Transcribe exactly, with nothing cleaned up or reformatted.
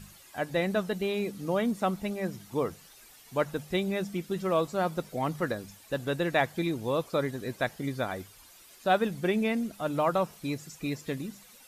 At the end of the day, knowing something is good. But the thing is, people should also have the confidence that whether it actually works or it is, it's actually a hype. So I will bring in a lot of cases, case studies,